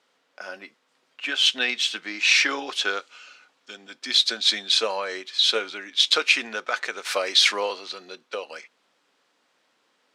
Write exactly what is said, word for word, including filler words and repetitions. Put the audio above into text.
and it just needs to be shorter than the distance inside so that it's touching the back of the face rather than the die.